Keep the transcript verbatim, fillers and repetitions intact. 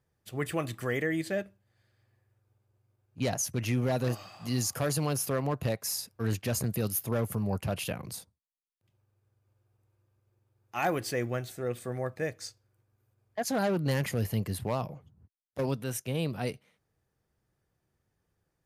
So which one's greater, you said? Yes. Would you rather, does Carson Wentz throw more picks, or does Justin Fields throw for more touchdowns? I would say Wentz throws for more picks. That's what I would naturally think as well. But with this game, I